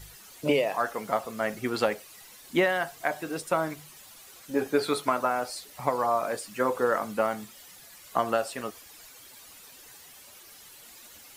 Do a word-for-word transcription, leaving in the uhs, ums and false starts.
yeah. Arkham Gotham Knight, he was like, yeah, after this time, this, this was my last hurrah as the Joker, I'm done. Unless, you know,